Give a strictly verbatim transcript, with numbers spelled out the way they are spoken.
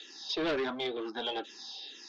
Ciudad de amigos de la